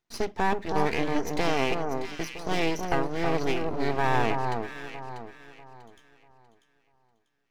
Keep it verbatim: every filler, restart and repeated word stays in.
So popular in its day, his plays are rarely revived.